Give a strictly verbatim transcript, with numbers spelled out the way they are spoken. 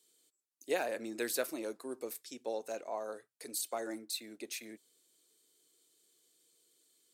Yeah, I mean, there's definitely a group of people that are conspiring to get you